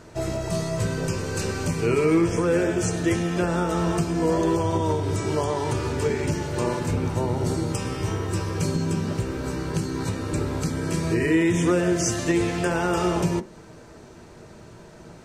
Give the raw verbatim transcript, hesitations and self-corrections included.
Who's resting now a long, long way from home? He's resting now